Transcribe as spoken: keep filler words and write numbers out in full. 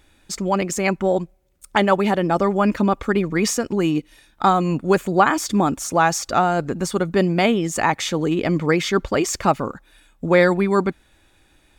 Just one example, I know we had another one come up pretty recently um, with last month's, last, uh, this would have been May's actually, Embrace Your Place cover, where we were